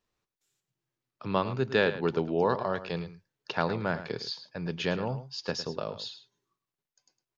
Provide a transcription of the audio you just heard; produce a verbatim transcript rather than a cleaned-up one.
Among the dead were the war archon Callimachus and the general Stesilaus.